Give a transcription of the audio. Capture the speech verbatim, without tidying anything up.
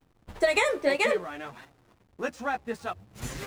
Did I get him? Did I get him? Okay, Rhino. Let's wrap this up.